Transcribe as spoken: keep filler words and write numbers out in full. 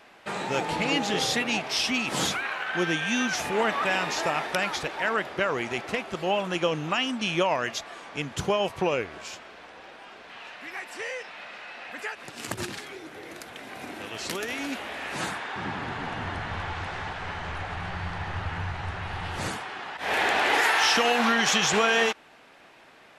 The Kansas City Chiefs with a huge fourth down stop thanks to Eric Berry. They take the ball and they go ninety yards in twelve plays. Lee. Shoulders his way.